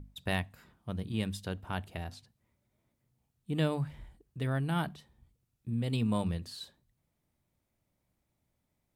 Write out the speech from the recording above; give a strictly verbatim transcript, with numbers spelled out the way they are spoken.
back on the E M Stud podcast. You know, there are not many moments